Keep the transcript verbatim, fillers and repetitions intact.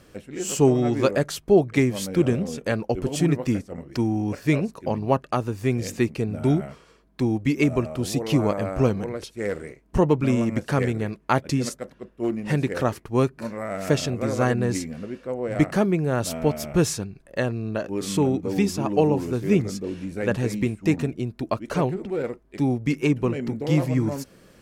So the expo gave students an opportunity to think on what other things they can do to be able to secure employment, probably becoming an artist, handicraft work, fashion designers, becoming a sports person. And so these are all of the things that has been taken into account to be able to give youth